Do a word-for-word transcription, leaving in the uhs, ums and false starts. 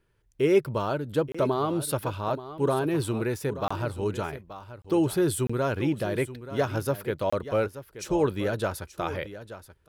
ایک بار جب تمام صفحات پرانے زمرے سے باہر ہو جائیں تو اسے زمرہ ری ڈائریکٹ یا حذف کے طور پر چھوڑ دیا جا سکتا ہے۔